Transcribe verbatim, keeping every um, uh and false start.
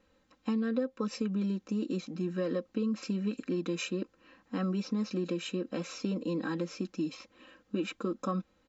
Another possibility is developing civic leadership and business leadership as seen in other cities, which could complement